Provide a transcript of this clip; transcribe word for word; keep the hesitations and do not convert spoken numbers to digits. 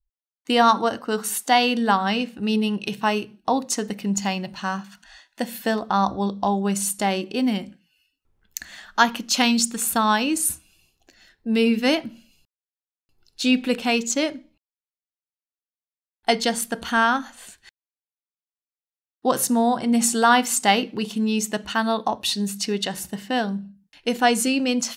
The artwork will stay live, meaning if I alter the container path, the fill art will always stay in it. I could change the size, move it, duplicate it, adjust the path. What's more, in this live state, we can use the panel options to adjust the fill. If I zoom into